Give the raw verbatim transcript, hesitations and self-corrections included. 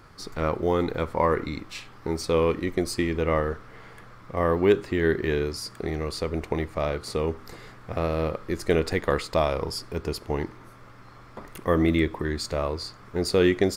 at one F R each. And so you can see that our our width here is, you know, seven twenty-five. So uh, it's going to take our styles at this point, our media query styles. And so you can